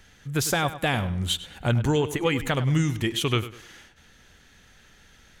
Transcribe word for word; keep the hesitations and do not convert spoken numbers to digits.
the South Downs and brought it, well, you've kind of moved it sort of